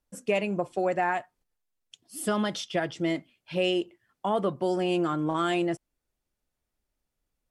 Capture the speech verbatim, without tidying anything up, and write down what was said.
getting before that so much judgment, hate, all the bullying online,